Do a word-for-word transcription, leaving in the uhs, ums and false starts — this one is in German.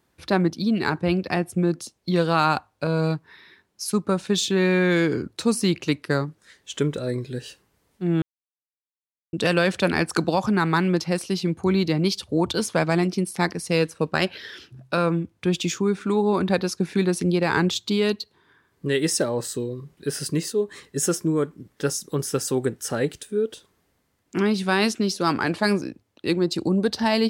öfter mit ihnen abhängt, als mit ihrer äh, superficial Tussi-Clique. Stimmt eigentlich. Mhm. Und er läuft dann als gebrochener Mann mit hässlichem Pulli, der nicht rot ist, weil Valentinstag ist ja jetzt vorbei, ähm, durch die Schulflure und hat das Gefühl, dass ihn jeder anstiert. Ne, ist ja auch so. Ist es nicht so? Ist es nur, dass uns das so gezeigt wird? Ich weiß nicht, so am Anfang irgendwelche Unbeteiligten